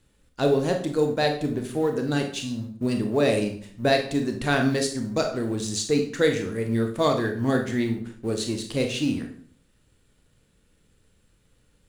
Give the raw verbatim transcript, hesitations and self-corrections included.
I will have to go back to before the night she went away, back to the time Mister Butler was the state treasurer and your father, Marjorie, was his cashier.